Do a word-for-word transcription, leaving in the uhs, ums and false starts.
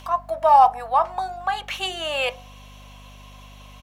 ก็กูบอกอยู่ว่ามึงไม่ผิด